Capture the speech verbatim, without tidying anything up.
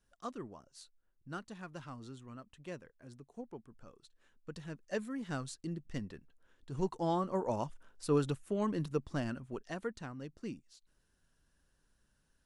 Other was, not to have the houses run up together, as the corporal proposed, but to have every house independent, to hook on or off, so as to form into the plan of whatever town they pleased.